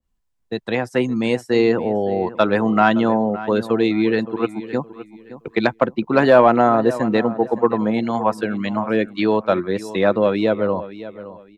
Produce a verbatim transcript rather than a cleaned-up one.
de tres a seis meses o tal vez un año puedes sobrevivir en tu refugio, porque las partículas ya van a descender un poco por lo menos, va a ser menos radioactivo, tal vez sea todavía, pero